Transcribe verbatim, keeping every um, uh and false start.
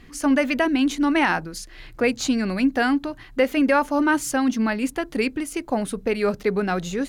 são devidamente nomeados. Cleitinho, no entanto, defendeu a formação de uma lista tríplice com o Superior Tribunal de Justiça